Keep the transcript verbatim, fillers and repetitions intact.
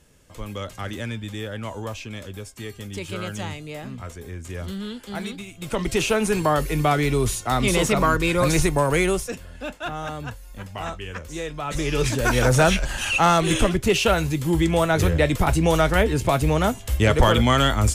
But at the end of the day, I'm not rushing it. I just taking the taking journey your time, yeah, as it is, yeah. Mm-hmm, mm-hmm. And the, the, the competitions in Bar in Barbados. Um, you so say Barbados. I'm gonna say Barbados. um, in Barbados. Uh, yeah, in Barbados. Yeah, you understand? Um, the competitions, the Groovy Monarchs. Yeah. They're the Party Monarch, right? It's Party Monarch. Yeah, Party Monarch and